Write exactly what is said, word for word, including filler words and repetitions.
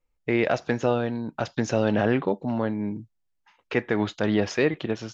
Eh, ¿has pensado en, has pensado en algo como en qué te gustaría hacer? ¿Quieres